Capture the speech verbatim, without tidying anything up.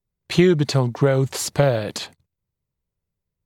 Pubertal growth spurt.